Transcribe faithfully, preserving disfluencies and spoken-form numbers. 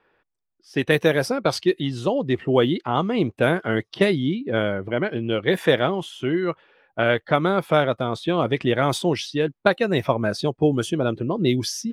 C'est intéressant parce qu'ils ont déployé en même temps un cahier, heu, vraiment une référence sur, heu, comment faire attention avec les rançongiciels, paquet d'informations pour monsieur, madame, tout le monde, mais aussi